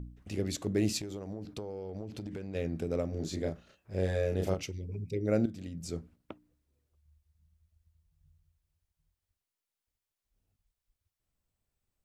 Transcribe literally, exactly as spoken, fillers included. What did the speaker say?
Ti capisco benissimo, io sono molto, molto dipendente dalla musica, eh, ne faccio veramente un grande utilizzo.